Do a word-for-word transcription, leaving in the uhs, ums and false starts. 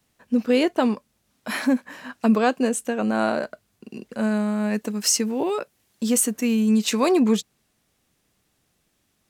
Но при этом обратная сторона э, этого всего, если ты ничего не будешь